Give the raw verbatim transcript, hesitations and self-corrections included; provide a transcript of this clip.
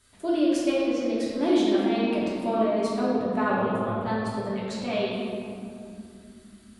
Fully expect is an explanation of anger to follow this older vowel of one plans for the next day.